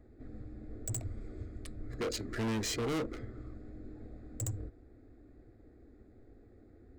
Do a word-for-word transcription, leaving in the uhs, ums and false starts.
I've got some printers set up.